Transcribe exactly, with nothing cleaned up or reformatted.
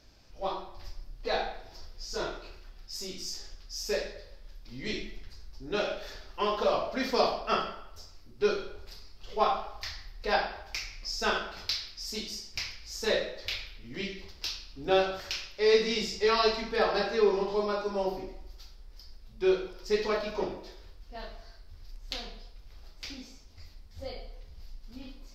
trois, quatre, cinq, six, sept, huit, neuf. Encore, plus fort. un, deux, trois, quatre, cinq, six, sept, huit, neuf et dix. Et on récupère. Mathéo, montre-moi comment on fait. deux, c'est toi qui comptes. quatre, cinq, six, sept, huit,